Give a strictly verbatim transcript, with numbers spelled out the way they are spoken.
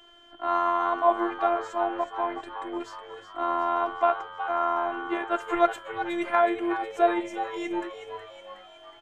um, overdone, so I'm not going to do it. Um, but um, yeah, that's pretty much really how you do it. It's that easy.